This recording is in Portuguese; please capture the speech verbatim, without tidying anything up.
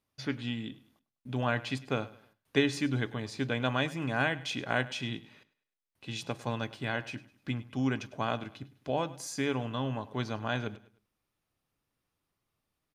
isso de, de um artista ter sido reconhecido, ainda mais em arte, arte que a gente está falando aqui, arte, pintura de quadro, que pode ser ou não uma coisa mais